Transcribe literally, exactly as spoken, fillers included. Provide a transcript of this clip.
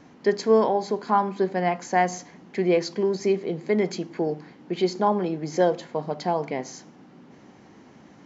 The tour also comes with an access to the exclusive infinity pool, which is normally reserved for hotel guests.